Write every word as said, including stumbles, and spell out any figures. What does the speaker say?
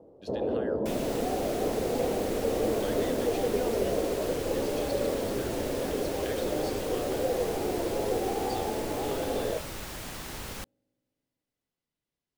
Just didn't hire me.